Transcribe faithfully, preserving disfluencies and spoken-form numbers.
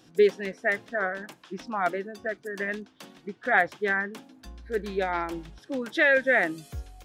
business sector, the small business sector, then the crash yard for the um, school children.